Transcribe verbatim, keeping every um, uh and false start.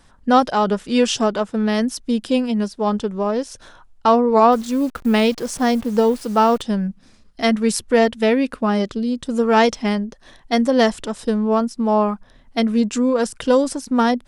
Not out of earshot of a man speaking in his wonted voice, our raw Duke made a sign to those about him, and we spread very quietly to the right hand and the left of him once more, and we drew as close as might